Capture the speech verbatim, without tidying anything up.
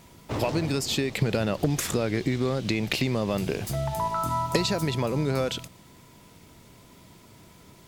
Robin Grischik mit einer Umfrage über den Klimawandel. Ich habe mich mal umgehört